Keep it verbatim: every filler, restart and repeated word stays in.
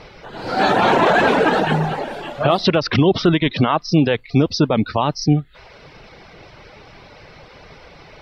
Hörst du das knurpselige Knarzen der Knirpsel beim Quarzen?